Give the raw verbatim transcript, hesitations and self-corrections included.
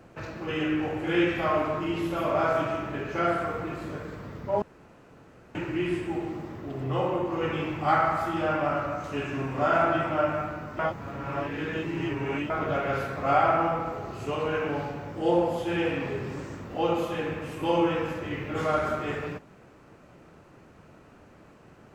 Покрикав писав различите časopise, on biskup u mnogobrojnim akcijama među mladima, tako da ga s pravom zovemo ocem, ocem slovenske i hrvatske